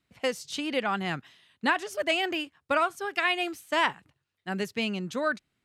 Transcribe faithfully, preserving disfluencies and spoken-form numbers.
has cheated on him. Not just with Andy, but also a guy named Seth. Now, this being in Georgia,